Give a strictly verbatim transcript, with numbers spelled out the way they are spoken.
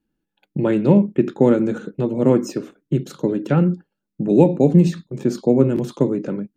Майно підкорених новгородців і псковитян було повністю конфісковане московитами